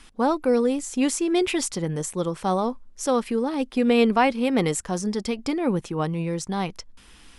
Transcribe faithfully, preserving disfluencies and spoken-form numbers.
Well, girlies, you seem interested in this little fellow, so if you like, you may invite him and his cousin to take dinner with you on New Year's night.